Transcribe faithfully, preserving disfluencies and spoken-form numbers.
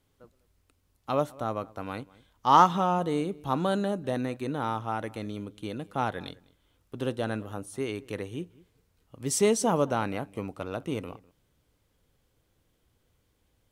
අවස්ථාවක් තමයි ආහාරයේ පමණ දැනගෙන ආහාර ගැනීම කියන කාරණේ. බුදුරජාණන් වහන්සේ ඒ කෙරෙහි විශේෂ අවධානයක් යොමු කරලා තියෙනවා.